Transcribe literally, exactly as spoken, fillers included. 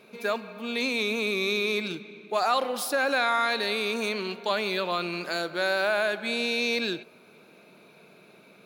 تضليل وأرسل عليهم طيرا أبابيل